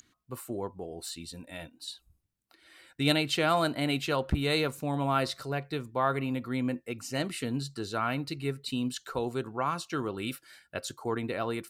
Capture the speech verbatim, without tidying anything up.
before bowl season ends. The N H L and N H L P A have formalized collective bargaining agreement exemptions designed to give teams COVID roster relief. That's according to Elliotte